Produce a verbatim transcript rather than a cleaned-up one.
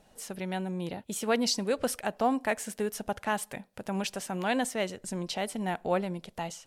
в современном мире. И сегодняшний выпуск о том, как создаются подкасты, потому что со мной на связи замечательная Оля Микитась.